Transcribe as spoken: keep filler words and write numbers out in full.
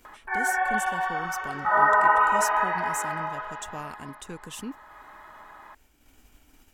des Künstlerforums Bonn und gibt Kostproben aus seinem Repertoire an türkischen